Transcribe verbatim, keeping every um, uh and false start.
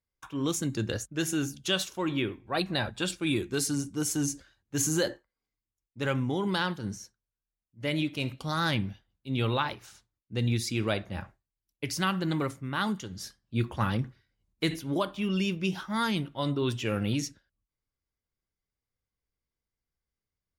to listen to this. This is just for you right now, just for you. This is, this is, this is it. There are more mountains than you can climb in your life than you see right now. It's not the number of mountains you climb. It's what you leave behind on those journeys.